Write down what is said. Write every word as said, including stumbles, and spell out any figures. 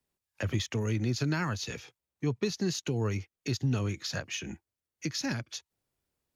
Every story needs a narrative. Your business story is no exception. Except